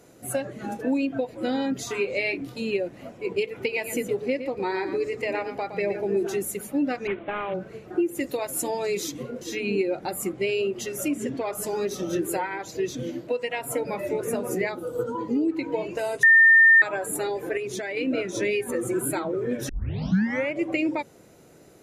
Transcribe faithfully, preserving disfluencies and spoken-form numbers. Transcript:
O importante é que ele tenha sido retomado, ele terá um papel, como eu disse, fundamental em situações de acidentes, em situações de desastres, poderá ser uma força auxiliar muito importante para a ação frente a emergências em saúde. Ele tem um papel